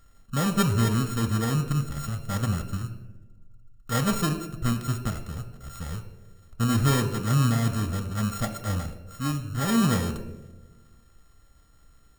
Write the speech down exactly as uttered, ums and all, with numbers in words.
Non-observers are drawn to the data automatically. Gather search to purchase data, so, when we heard that young Nigel had one such honor, he was brainwashed.